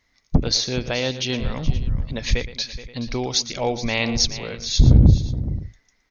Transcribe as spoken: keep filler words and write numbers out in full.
The Surveyor-General, in effect, endorsed the old man's words.